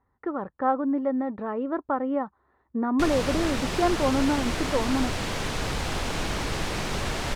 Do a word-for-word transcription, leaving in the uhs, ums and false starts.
ക്ക് വർക്കാകുന്നില്ലെന്ന് ഡ്രൈവർ പറയാ. നമ്മൾ എവിടെയോ ഇടിക്കാൻ പോണെന്നാ എനിക്ക് തോന്നണേ.